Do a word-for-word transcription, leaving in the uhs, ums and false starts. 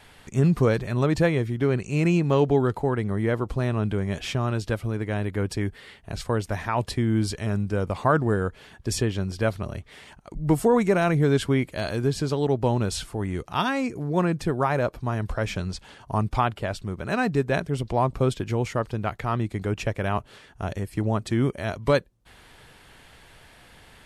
input. And let me tell you, if you're doing any mobile recording or you ever plan on doing it, Sean is definitely the guy to go to as far as the how-tos and uh, the hardware decisions, definitely. Before we get out of here this week, uh, this is a little bonus for you. I wanted to write up my impressions on Podcast Movement, and I did that. There's a blog post at joel sharpton dot com. You can go check it out uh, if you want to. Uh, but